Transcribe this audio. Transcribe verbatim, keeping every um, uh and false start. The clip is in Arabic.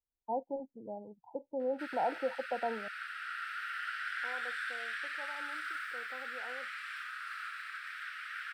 حاسة انت يعني بتحسي ان انت اتنقلتي لحتة تانية. اه بس الفكرة بقى ان انت تاخدي اول